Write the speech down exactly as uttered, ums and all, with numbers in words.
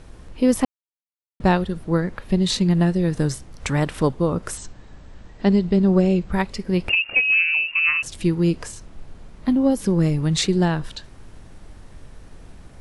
He was having a bout of work finishing another of those dreadful books, and had been away practically the last few weeks, and was away when she left.